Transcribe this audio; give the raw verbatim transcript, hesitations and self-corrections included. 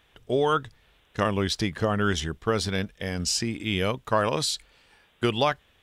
org. Carlos T. Carter is your president and C E O. Carlos, good luck